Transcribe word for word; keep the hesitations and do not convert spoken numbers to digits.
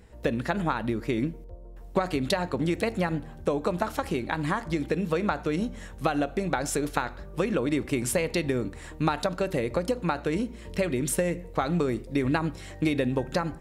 tỉnh Khánh Hòa điều khiển. Qua kiểm tra cũng như test nhanh, tổ công tác phát hiện anh Hát dương tính với ma túy và lập biên bản xử phạt với lỗi điều khiển xe trên đường mà trong cơ thể có chất ma túy theo điểm C khoảng mười điều năm Nghị định một trăm